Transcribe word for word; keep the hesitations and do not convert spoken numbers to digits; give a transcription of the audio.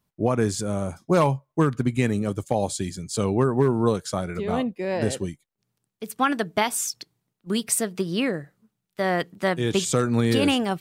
what is uh well, we're at the beginning of the fall season, so we're we're real excited Doing about good. this week. It's one of the best weeks of the year. The the it be- certainly beginning is. of